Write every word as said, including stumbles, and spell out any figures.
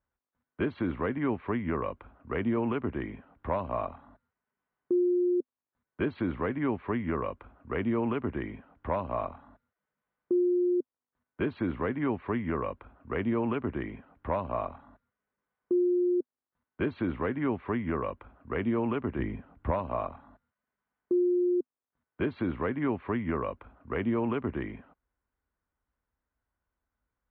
This is Radio Free Europe, Radio Liberty, Praha. This is Radio Free Europe, Radio Liberty, Praha. This is Radio Free Europe, Radio Liberty, Praha. This is Radio Free Europe, Radio Liberty, Praha. This is Radio Free Europe, Radio Liberty,